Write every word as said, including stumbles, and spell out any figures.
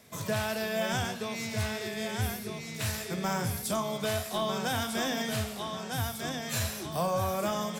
دختر علی محتاب عالمه آرام